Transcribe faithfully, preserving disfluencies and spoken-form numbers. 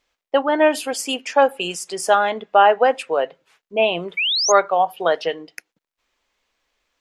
The winners receive trophies designed by Wedgwood, named for a golf legend.